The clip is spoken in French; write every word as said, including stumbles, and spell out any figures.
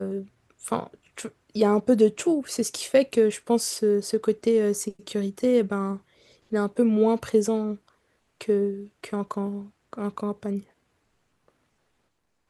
Enfin, tu- il y a un peu de tout. C'est ce qui fait que je pense ce, ce côté euh, sécurité, eh ben, il est un peu moins présent que qu'en cam- qu'en campagne.